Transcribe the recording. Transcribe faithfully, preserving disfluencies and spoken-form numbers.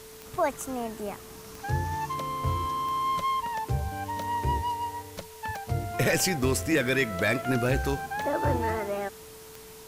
पूछने दिया। ऐसी दोस्ती अगर एक बैंक निभाए तो क्या बना रहे हो?